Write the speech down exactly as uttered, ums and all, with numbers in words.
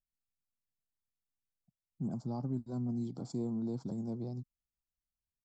يعني في العربي لا، ماليش بقى في اللي هي في الأجنبي يعني.